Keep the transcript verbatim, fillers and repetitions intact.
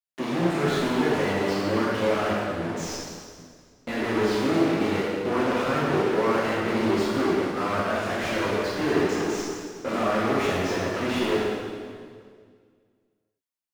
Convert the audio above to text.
The universe we live in is more chaotic than this. And it was really in it, or behind it, or ambiguous group, our affectional experiences, but our emotions and appreciation.